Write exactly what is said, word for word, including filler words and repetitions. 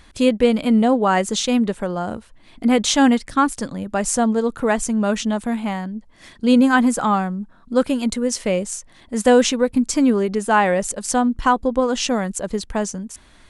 He had been in no wise ashamed of her love, and had shown it constantly by some little caressing motion of her hand, leaning on his arm, looking into his face, as though she were continually desirous of some palpable assurance of his presence.